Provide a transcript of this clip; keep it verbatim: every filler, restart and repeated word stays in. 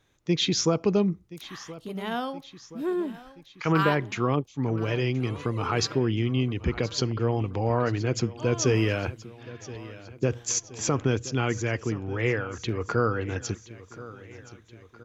Think she slept with him? Think she slept with him? You know, Think she slept with him? Coming back drunk from a wedding and from a high school reunion, you pick up some girl in a bar. I mean, that's a that's a uh, that's a uh, that's something that's not exactly rare to occur, and that's a.